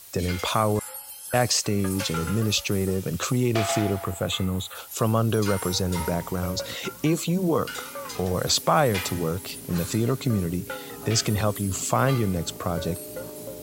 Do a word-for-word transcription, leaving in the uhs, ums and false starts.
and empower backstage and administrative and creative theater professionals from underrepresented backgrounds. If you work or aspire to work in the theater community, this can help you find your next project